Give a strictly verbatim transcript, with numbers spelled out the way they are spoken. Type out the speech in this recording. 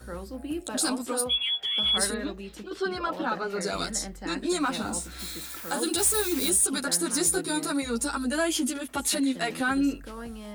curls will be, but also the harder it'll be to no to nie ma prawa zadziałać. No, nie ma szans. A tymczasem jest sobie ta czterdziesta piąta minuta, a my dalej siedzimy wpatrzeni w ekran.